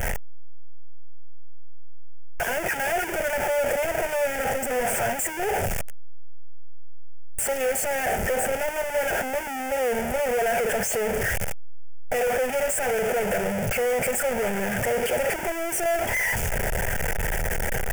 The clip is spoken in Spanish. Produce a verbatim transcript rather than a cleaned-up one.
Sí, esa que fue una muy buena, muy, muy, muy buena situación. Pero ¿qué quieres saber? Cuéntame, ¿qué, qué soy buena? ¿Quieres que comience